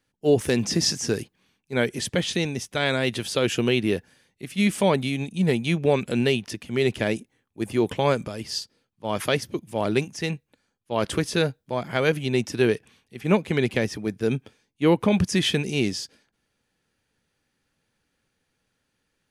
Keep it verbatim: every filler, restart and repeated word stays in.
authenticity. You know, especially in this day and age of social media, if you find you, you know, you want a need to communicate with your client base via Facebook, via LinkedIn, via Twitter, via however you need to do it. If you're not communicating with them, your competition is.